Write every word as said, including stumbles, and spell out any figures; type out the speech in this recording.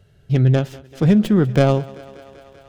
him enough for him to rebel.